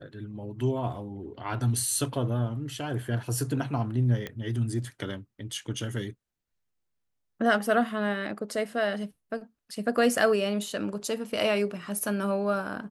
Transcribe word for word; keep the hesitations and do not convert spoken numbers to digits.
الموضوع او عدم الثقة ده مش عارف، يعني حسيت ان احنا عاملين نعيد ونزيد في الكلام. انت كنت شايفة ايه؟ لا بصراحة انا كنت شايفة شايفاه شايفاه كويس قوي يعني، مش ما كنت شايفة فيه اي عيوب، حاسة ان هو